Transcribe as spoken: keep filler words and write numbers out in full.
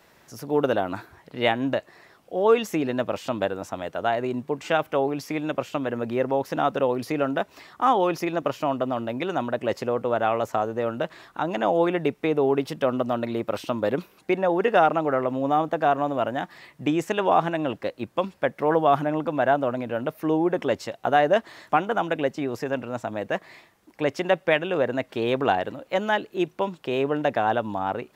കൂടുതലാണ്. രണ്ട്, ഓയിൽ സീലിന് പ്രശ്നം വരുന്ന സമയത്ത്, അതായത് ഇൻപുട്ട് ഷാഫ്റ്റ് ഓയിൽ സീലിന് പ്രശ്നം വരുമ്പോൾ, ഗിയർ ബോക്സിനകത്തൊരു ഓയിൽ സീലുണ്ട്, ആ ഓയിൽ സീലിന് പ്രശ്നം ഉണ്ടെന്നുണ്ടെങ്കിൽ നമ്മുടെ ക്ലച്ചിലോട്ട് വരാനുള്ള സാധ്യതയുണ്ട്. അങ്ങനെ ഓയിൽ ഡിപ്പ് ചെയ്ത് ഓടിച്ചിട്ടുണ്ടെന്നുണ്ടെങ്കിൽ ഈ പ്രശ്നം വരും. പിന്നെ ഒരു കാരണം കൂടെ ഉള്ള മൂന്നാമത്തെ കാരണം എന്ന് പറഞ്ഞാൽ ഡീസൽ വാഹനങ്ങൾക്ക്, ഇപ്പം പെട്രോൾ വാഹനങ്ങൾക്കും വരാൻ തുടങ്ങിയിട്ടുണ്ട് ഫ്ലൂയിഡ് ക്ലച്ച്. അതായത് പണ്ട് നമ്മുടെ ക്ലച്ച് യൂസ് ചെയ്തുകൊണ്ടിരുന്ന സമയത്ത് ക്ലച്ചിൻ്റെ പെഡൽ വരുന്ന കേബിളായിരുന്നു. എന്നാൽ ഇപ്പം കേബിളിൻ്റെ കാലം മാറി,